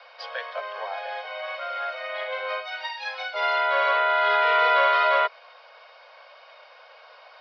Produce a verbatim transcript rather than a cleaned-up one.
aspetto attuale.